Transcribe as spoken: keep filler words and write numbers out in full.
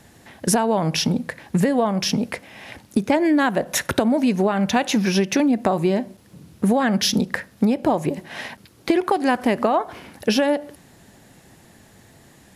Załącznik, wyłącznik. I ten nawet, kto mówi włączać, w życiu nie powie włącznik. Nie powie. Tylko dlatego, że